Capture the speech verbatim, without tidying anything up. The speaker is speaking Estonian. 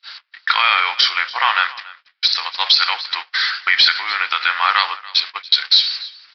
Pika aja jooksul ei parane, tõstavad lapsele ohtu, võib see kujuneda tema äravõtmise põhjuseks.